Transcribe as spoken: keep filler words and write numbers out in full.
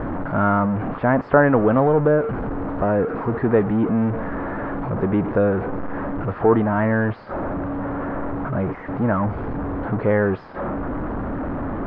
Um, Giants starting to win a little bit, but look who they beaten. They beat the the forty-niners. Like, you know, who cares?